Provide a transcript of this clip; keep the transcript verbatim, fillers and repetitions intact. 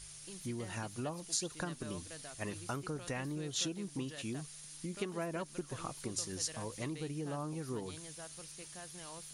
You will have lots of company, and if Uncle Daniel shouldn't meet you, you can ride up with the Hopkinses or anybody along your road.